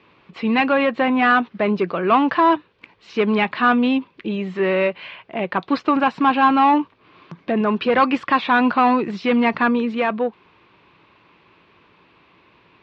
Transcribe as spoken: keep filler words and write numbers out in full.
Z innego jedzenia będzie golonka z ziemniakami i z e, kapustą zasmażaną. Będą pierogi z kaszanką, z ziemniakami i z jabłkami.